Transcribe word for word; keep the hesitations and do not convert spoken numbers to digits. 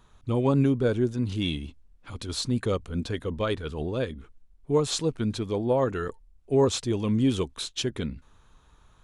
No one knew better than he how to sneak up and take a bite at a leg, or slip into the larder, or steal a Muzhok's chicken.